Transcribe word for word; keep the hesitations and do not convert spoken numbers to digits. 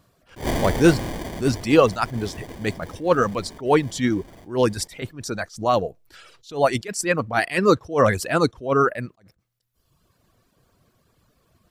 Like, this this deal is not going to just make my quarter, but it's going to really just take me to the next level. So, like, it gets to the end of, by the end of the quarter, like, it's the end of the quarter, and, like,